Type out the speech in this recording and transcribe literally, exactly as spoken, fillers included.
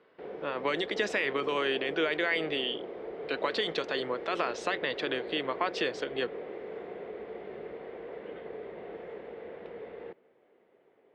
À, với những cái chia sẻ vừa rồi đến từ anh Đức Anh thì cái quá trình trở thành một tác giả sách này cho đến khi mà phát triển sự nghiệp